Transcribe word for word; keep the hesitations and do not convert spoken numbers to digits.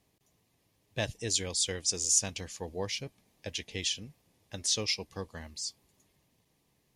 Beth Israel serves as a center for worship, education, and social programs.